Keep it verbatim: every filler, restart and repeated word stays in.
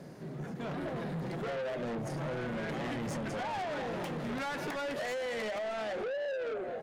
That means any sense. Congratulations! Hey, all right. Woo!